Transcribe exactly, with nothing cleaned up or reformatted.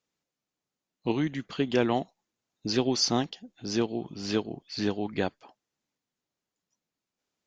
Rue du Pré Galant, zéro cinq, zéro zéro zéro Gap